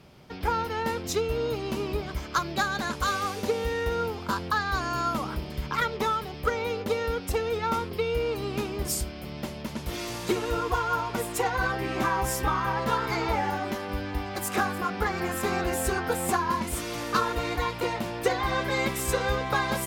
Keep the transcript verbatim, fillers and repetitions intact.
Prodigy, I'm gonna own you. Oh, oh. I'm gonna bring you to your knees. You always tell me how smart I am. It's cause my brain is really supersized. I'm an academic superstar.